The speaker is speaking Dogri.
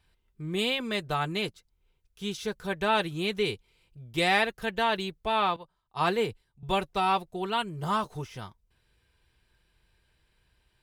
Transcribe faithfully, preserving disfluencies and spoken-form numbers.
में मैदानै च किश खढारियें दे गैर-खढारी भाव आह्‌ले बर्ताव कोला नाखुश आं।